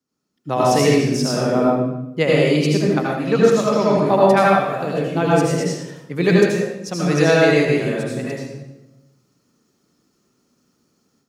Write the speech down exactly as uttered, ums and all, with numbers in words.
last season. So um, yeah, he's going to come. He looks quite strong. Old Talbot, I don't know if you've noticed. If you look at some of his earlier videos,